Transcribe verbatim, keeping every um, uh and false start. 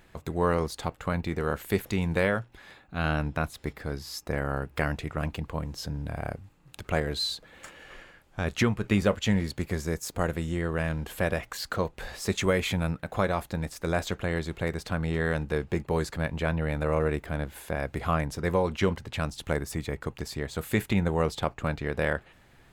Of the world's top twenty, there are fifteen there, and that's because there are guaranteed ranking points, and uh, the players uh, jump at these opportunities because it's part of a year-round FedEx Cup situation, and quite often it's the lesser players who play this time of year, and the big boys come out in January and they're already kind of uh, behind, so they've all jumped at the chance to play the C J Cup this year. So fifteen of the world's top twenty are there.